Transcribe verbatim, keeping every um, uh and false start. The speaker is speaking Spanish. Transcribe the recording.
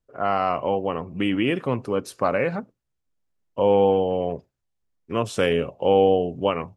ah, o bueno, vivir con tu expareja o no sé, o bueno,